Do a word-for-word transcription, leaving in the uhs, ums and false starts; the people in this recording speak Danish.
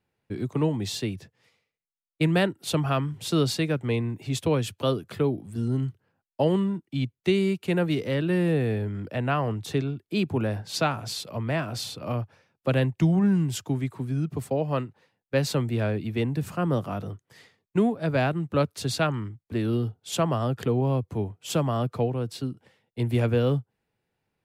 økonomisk set. En mand som ham sidder sikkert med en historisk bred, klog viden. Oven i det kender vi alle af navn til Ebola, SARS og MERS, og hvordan dulen skulle vi kunne vide på forhånd, hvad som vi har i vente fremadrettet. Nu er verden blot tilsammen blevet så meget klogere på så meget kortere tid, end vi har været